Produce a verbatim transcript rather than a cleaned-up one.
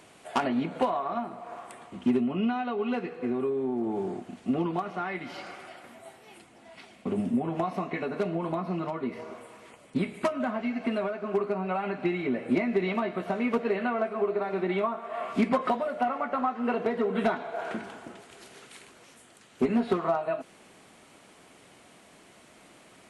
ஆனா இப்போ இது முன்னால உள்ளது, இது ஒரு மூணு மாசம் ஆயிடுச்சு, ஒரு மூணு மாசம் கிட்டத்தட்ட மூணு மாசம் இந்த நோட்டீஸ். இப்ப இந்த ஹதீஸுக்கு இந்த விளக்கம் கொடுக்கறாங்களான்னு தெரியல. ஏன் தெரியுமா? இப்ப சமீபத்தில் என்ன விளக்கம் கொடுக்கறாங்க தெரியுமா? இப்ப கபரை தரமட்டமாக்குங்கிற பேச்சை விட்டுட்டாங்க. என்ன சொல்றாங்க?